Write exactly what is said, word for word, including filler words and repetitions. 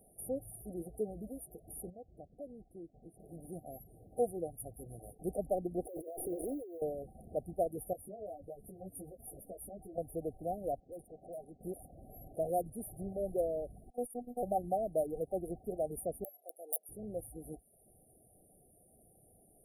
sauf si les automobilistes se mettent à paniquer et se dire au volant de sa camionnette. Dès qu'on parle de blocage de la série, euh, la plupart des stations, euh, tout le monde se jette sur les stations, tout le monde fait le plein et après il se fait en rupture. Quand il y a plus du monde euh, consomme normalement, bah, il n'y aurait pas de rupture dans les stations quand la crime laisse les autres.